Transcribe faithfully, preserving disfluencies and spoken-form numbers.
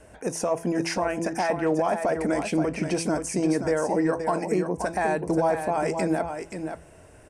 It's often you're trying to add your Wi-Fi connection, but you're just not seeing it there, or you're unable to add the Wi-Fi in that